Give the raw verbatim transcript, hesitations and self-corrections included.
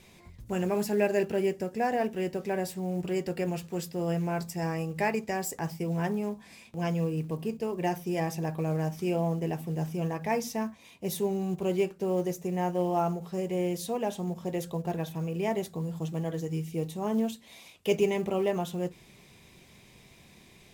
Bueno, vamos a hablar del proyecto Clara. El proyecto Clara es un proyecto que hemos puesto en marcha en Cáritas hace un año, un año y poquito, gracias a la colaboración de la Fundación La Caixa. Es un proyecto destinado a mujeres solas o mujeres con cargas familiares, con hijos menores de dieciocho años, que tienen problemas sobre